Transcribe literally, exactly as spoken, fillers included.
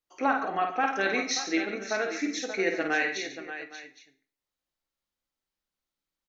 plak om aparte rydstripen foar it fytsferkear te meitsjen.